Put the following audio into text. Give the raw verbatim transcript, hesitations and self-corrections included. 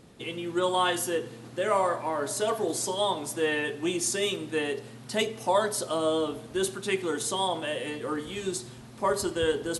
And you realize that there are, are several songs that we sing that take parts of this particular psalm or use parts of the, this